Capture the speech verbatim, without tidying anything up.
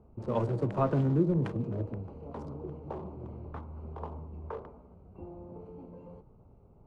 So aus, als ob Vater eine Lüge gefunden hätte.